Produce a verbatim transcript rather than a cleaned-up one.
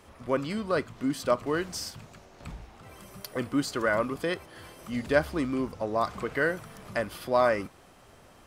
when you like boost upwards and boost around with it, you definitely move a lot quicker, and flying